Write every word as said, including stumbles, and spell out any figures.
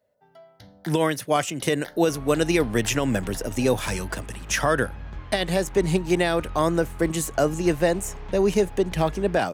Lawrence Washington was one of the original members of the Ohio Company Charter and has been hanging out on the fringes of the events that we have been talking about.